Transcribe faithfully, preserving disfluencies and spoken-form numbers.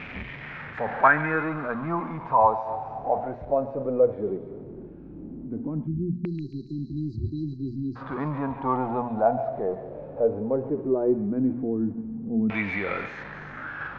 for pioneering a new ethos of responsible luxury. The contribution of the company's hotel business to Indian tourism landscape has multiplied manifold over these years.